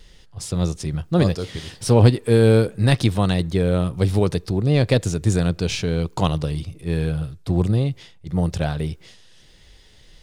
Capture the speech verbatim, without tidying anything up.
Azt hiszem ez a címe. Na mindegy. Szóval, hogy ö, neki van egy, ö, vagy volt egy turné, a kétezer-tizenötös ö, kanadai ö, turné, egy montreali